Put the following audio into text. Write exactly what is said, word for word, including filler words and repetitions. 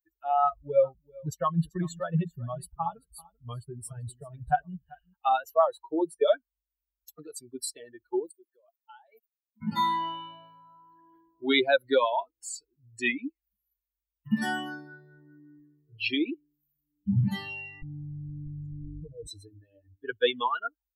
Uh, well, the strumming's pretty straight ahead for most part of it. Mostly the same strumming pattern. Uh, as far as chords go, we've got some good standard chords. We've got A. We have got D, G. What else is in there? A bit of B minor.